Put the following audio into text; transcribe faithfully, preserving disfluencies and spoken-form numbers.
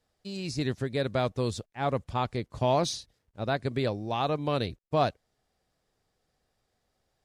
Easy to forget about those out-of-pocket costs. Now, that could be a lot of money, but